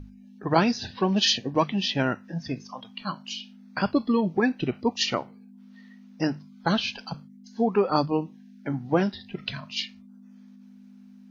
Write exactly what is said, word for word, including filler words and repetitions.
Rise from the rocking chair and sits on the couch. Apple Bloom went to the bookshelf and fetched a photo album and went to the couch.